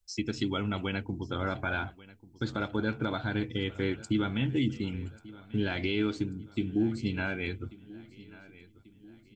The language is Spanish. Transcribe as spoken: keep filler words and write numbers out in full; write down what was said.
necesitas igual una buena computadora para, pues, para poder trabajar eh, efectivamente y sin, sin lagueos, sin, sin bugs ni nada de eso.